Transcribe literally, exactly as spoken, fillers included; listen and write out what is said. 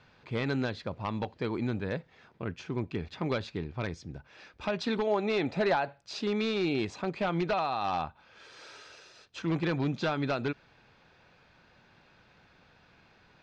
개는 날씨가 반복되고 있는데 오늘 출근길 참고하시길 바라겠습니다. 팔칠공오 님, 테리 아침이 상쾌합니다. 출근길에 문자합니다. 늘